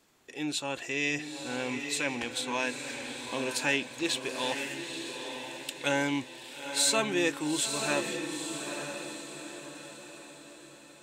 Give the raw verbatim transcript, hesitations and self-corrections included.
Inside here, um, same on the other side. I'm going to take this bit off. Um, some vehicles will have